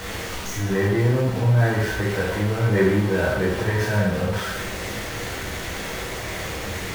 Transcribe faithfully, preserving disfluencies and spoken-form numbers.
le dieron una expectativa de vida de tres años,